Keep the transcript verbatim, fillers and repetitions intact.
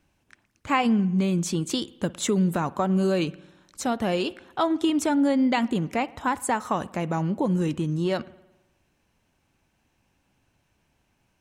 Thành nền chính trị tập trung vào con người, cho thấy ông Kim Jong-un đang tìm cách thoát ra khỏi cái bóng của người tiền nhiệm.